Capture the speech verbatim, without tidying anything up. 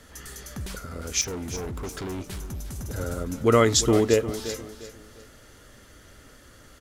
uh, show you very quickly. Um, when I installed it,